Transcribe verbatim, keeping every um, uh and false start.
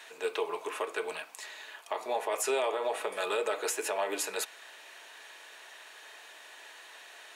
de top, locuri foarte bune. Acum în față avem o femelă, dacă sunteți amabil să ne